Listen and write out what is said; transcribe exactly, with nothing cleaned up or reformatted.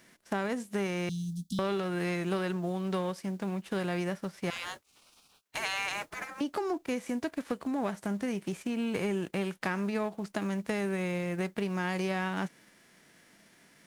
¿sabes? De todo lo de lo del mundo, siento mucho de la vida social. Eh, para mí como que siento que fue como bastante difícil el, el cambio justamente de, de primaria